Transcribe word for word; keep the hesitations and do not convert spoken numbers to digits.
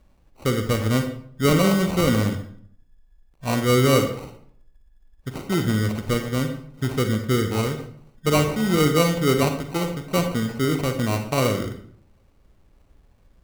said the sentinel. You are not mistaken. I'm very right. Excuse me, Mister President, he said in a clear voice, but I see you are going to adopt a course of sustenance to this I cannot tolerate.